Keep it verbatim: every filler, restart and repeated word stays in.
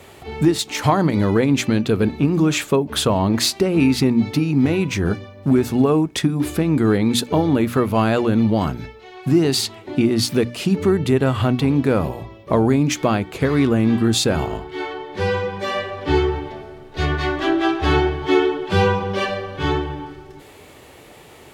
This charming arrangement of an English folk song stays in D major with low two fingerings only for violin one. This is The Keeper Did a Hunting Go, arranged by Carrie Lane Grissell.